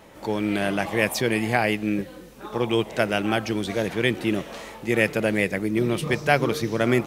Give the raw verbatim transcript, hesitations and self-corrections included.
Con la creazione di Haydn prodotta dal Maggio Musicale Fiorentino diretta da Meta, quindi uno spettacolo sicuramente